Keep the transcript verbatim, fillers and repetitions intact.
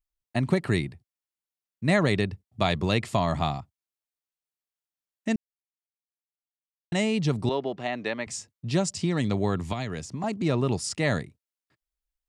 and Quick Read. Narrated by Blake Farha. In an age of global pandemics, just hearing the word virus might be a little scary.